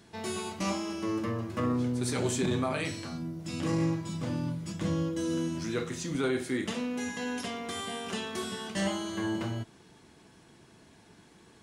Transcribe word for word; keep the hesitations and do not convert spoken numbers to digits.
Ça c'est Rossier des Marais. Je veux dire que si vous avez fait